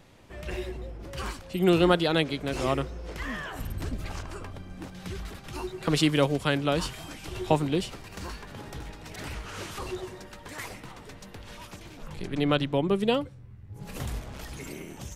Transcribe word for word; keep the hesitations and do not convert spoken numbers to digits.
Ich ignoriere mal die anderen Gegner gerade. Kann mich eh wieder hochheilen gleich. Hoffentlich. Okay, wir nehmen mal die Bombe wieder.